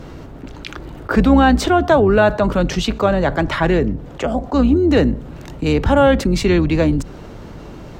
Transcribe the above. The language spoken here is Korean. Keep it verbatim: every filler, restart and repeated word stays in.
그동안 칠월달 올라왔던 그런 주식과는 약간 다른 조금 힘든 예, 팔월 증시를 우리가 이제